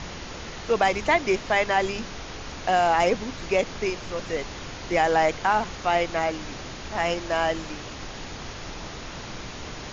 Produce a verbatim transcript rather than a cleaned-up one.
So by the time they finally uh, are able to get things sorted, they are like, ah, finally, finally.